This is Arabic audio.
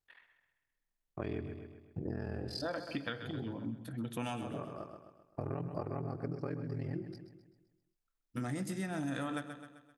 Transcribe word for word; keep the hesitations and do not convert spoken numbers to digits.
طيب. آه، لا، س- ركز ركز بتناظر. قرب قربها كده، طيب اديني هنت. ما هي انت دي انا اقول لك.